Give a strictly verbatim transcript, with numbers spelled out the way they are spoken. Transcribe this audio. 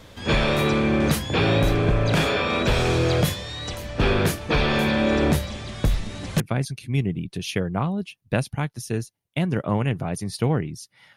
Advising community to share knowledge, best practices, and their own advising stories.